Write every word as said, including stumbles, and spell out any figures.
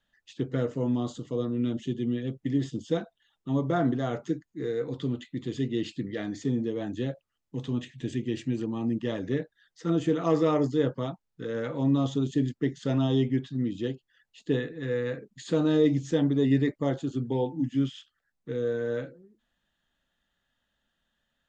işte performansı falan önemsediğimi hep bilirsin sen. Ama ben bile artık e, otomatik vitese geçtim. Yani senin de bence otomatik vitese geçme zamanın geldi. Sana şöyle az arıza yapan, e, ondan sonra seni pek sanayiye götürmeyecek. İşte e, sanayiye gitsen bile yedek parçası bol, ucuz, e,